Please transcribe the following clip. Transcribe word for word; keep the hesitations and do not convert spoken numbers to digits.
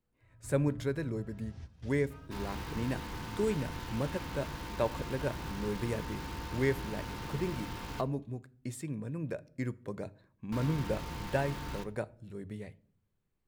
ꯁꯃꯨꯗ꯭ꯔꯗ ꯂꯣꯏꯕꯗꯤ ꯋꯦꯚ ꯂꯥꯛꯄꯅꯤꯅ ꯇꯣꯏꯅ ꯃꯊꯛꯇ ꯇꯥꯎꯈꯠꯂꯒ ꯂꯣꯏꯕ ꯌꯥꯗꯦ꯫ ꯋꯦꯚ ꯂꯥꯛꯏ ꯈꯨꯗꯤꯡꯒꯤ ꯑꯃꯨꯛ ꯃꯨꯛ ꯏꯁꯤꯡ ꯃꯅꯨꯡꯗ ꯏꯔꯨꯞꯄꯒ ꯃꯅꯨꯡꯗ ꯗꯥꯏꯚ ꯇꯧꯔꯒ ꯂꯣꯏꯕ ꯌꯥꯏ꯫